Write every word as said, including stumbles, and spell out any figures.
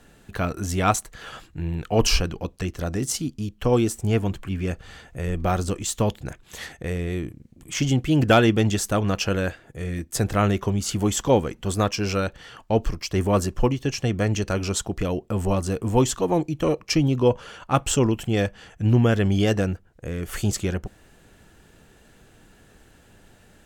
Zjazd odszedł od tej tradycji i to jest niewątpliwie bardzo istotne. Xi Jinping dalej będzie stał na czele Centralnej Komisji Wojskowej, to znaczy, że oprócz tej władzy politycznej będzie także skupiał władzę wojskową i to czyni go absolutnie numerem jeden w Chińskiej Republice.